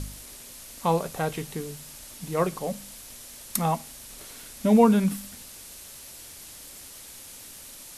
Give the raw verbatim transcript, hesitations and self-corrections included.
I'll attach it to the article. Well, no more than